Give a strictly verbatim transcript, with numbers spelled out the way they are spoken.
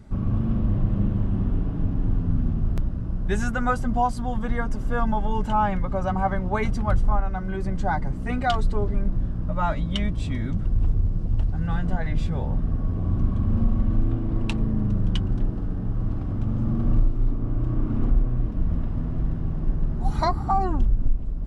This is the most impossible video to film of all time because I'm having way too much fun and I'm losing track. I think I was talking about YouTube. I'm not entirely sure.